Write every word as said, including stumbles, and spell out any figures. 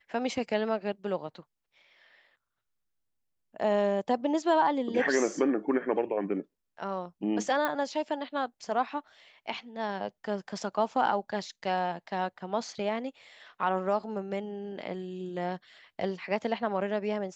فمش هيكلمك غير بلغته. آه طب بالنسبة بقى ودي حاجه لللبس. نتمنى نكون احنا برضه عندنا. اه بس امم. انا انا شايفة ان احنا بصراحة، احنا ك- كثقافة او كش ك ك كمصر يعني، على الرغم من ال الحاجات اللي احنا مرينا بيها من